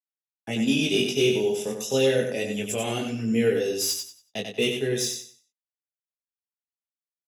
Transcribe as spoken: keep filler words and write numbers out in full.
I need a table for Claire and Yvonne Ramirez at Baker's.